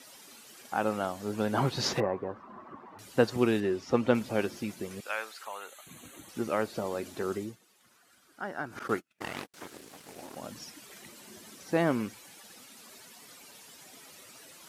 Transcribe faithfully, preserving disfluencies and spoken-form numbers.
I don't know. There's really not much to say, I guess. That's what it is. Sometimes it's hard to see things. I always call it this art style like dirty. I I'm free once. Sam